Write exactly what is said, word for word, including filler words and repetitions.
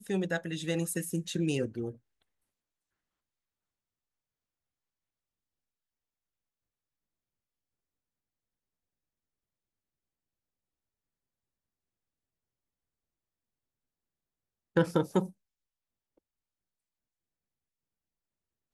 filme dá pra eles verem sem sentir medo?